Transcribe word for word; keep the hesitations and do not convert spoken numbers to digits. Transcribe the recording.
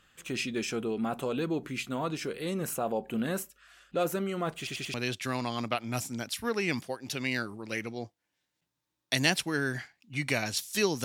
کشیده شد و مطالب و پیشنهادش رو عین صواب دونست، لازم می اومد که is drone on about nothing that's really important to me or relatable. And that's where you guys fill